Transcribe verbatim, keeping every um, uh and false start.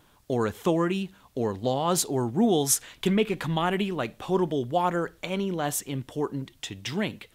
or authority, or laws, or rules can make a commodity like potable water any less important to drink.